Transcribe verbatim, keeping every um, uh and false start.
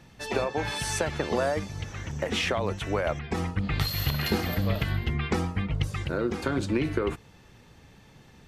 Double second leg at Charlotte's Web. That turns Nico.